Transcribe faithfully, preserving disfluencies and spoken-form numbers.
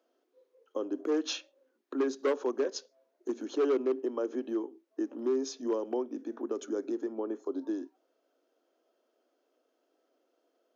on the page. Please don't forget, if you hear your name in my video, it means you are among the people that we are giving money for the day.